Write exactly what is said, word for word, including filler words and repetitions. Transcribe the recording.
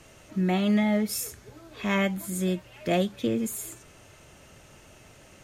Manos Hadzidakis